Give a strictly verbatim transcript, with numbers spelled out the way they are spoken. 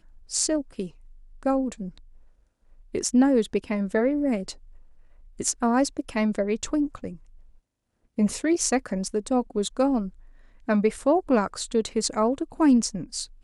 silky, golden. Its nose became very red. Its eyes became very twinkling. In three seconds the dog was gone, and before Gluck stood his old acquaintance,